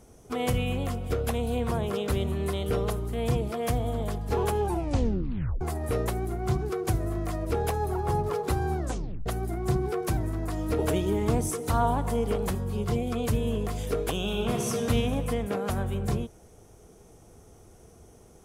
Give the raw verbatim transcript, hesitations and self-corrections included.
मेरी मेहमाई వెన్నెలో गए है ओएस आदरनिति देवी मेस वेदना विंदी